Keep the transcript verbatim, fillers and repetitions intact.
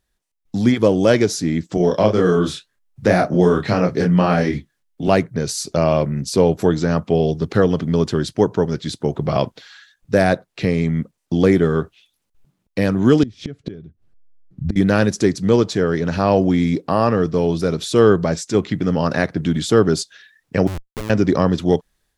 leave a legacy for others that were kind of in my likeness. Um, so, for example, the Paralympic military sport program that you spoke about, that came later and really shifted the United States military and how we honor those that have served by still keeping them on active duty service. And we ended the Army's World